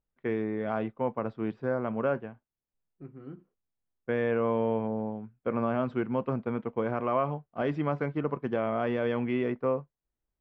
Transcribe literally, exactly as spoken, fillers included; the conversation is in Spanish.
que hay como para subirse a la muralla, Ujú. pero, pero no dejan subir motos, entonces me tocó dejarla abajo. Ahí sí más tranquilo porque ya ahí había un guía y todo.